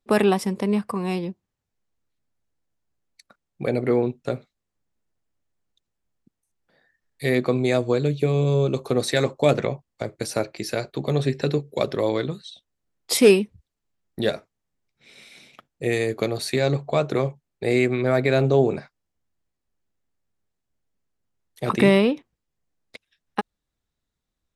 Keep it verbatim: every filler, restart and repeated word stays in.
¿Qué relación tenías con ellos? Buena pregunta. Eh, con mis abuelos yo los conocí a los cuatro. Para empezar, quizás tú conociste a tus cuatro abuelos. Sí, Ya. Eh, conocí a los cuatro y me va quedando una. ¿A ti? ok.